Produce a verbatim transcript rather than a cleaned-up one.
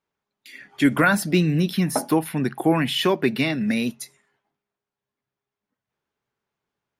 You're grasping nicking stuff from the corner shop again, mate.